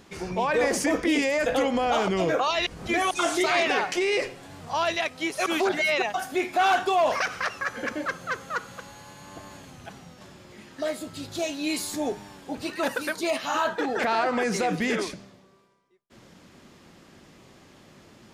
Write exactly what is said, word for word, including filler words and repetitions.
Olha esse Pietro, mano! Olha que Meu sujeira! Sai daqui! Olha que sujeira! Explicado! Mas o que que é isso? O que que eu fiz de errado? Karma is a bitch!